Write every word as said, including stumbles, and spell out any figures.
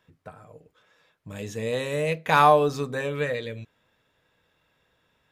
e tal. Mas é caos, né, velho?